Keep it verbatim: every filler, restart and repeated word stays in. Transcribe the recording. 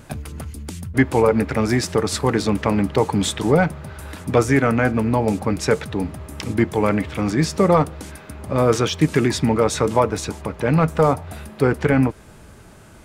Bipolarni tranzistor s horizontalnim tokom struje bazira na jednom novom konceptu bipolarnih tranzistora. Zaštitili smo ga sa dvadeset patenata, to je trenutno